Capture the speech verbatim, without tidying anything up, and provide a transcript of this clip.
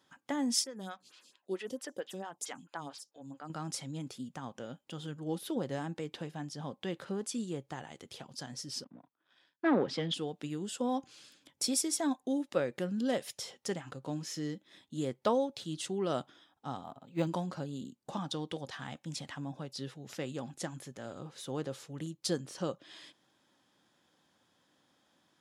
但是呢，我觉得这个就要讲到我们刚刚前面提到的，就是罗素韦德案被推翻之后对科技业带来的挑战是什么。那我先说，比如说其实像 Uber 跟 Lyft 这两个公司也都提出了呃，员工可以跨州堕胎，并且他们会支付费用这样子的所谓的福利政策。